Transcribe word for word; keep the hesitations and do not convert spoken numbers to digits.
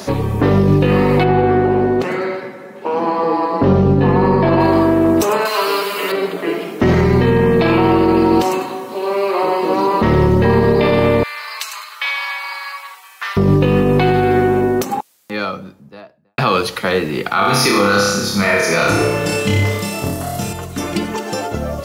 Yo, that, that was crazy. I Let's see what else this man's got.